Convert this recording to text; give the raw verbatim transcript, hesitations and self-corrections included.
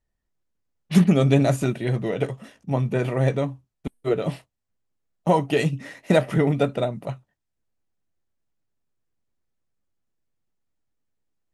¿Dónde nace el río Duero? Monterruedo, Duero. Ok, era pregunta trampa.